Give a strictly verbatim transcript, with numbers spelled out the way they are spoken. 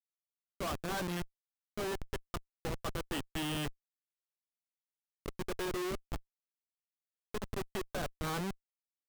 ก่อนหน้านี้ก็ยังเป็นปกติดีจะได้รู้ว่าธุรกิจแบบนั้น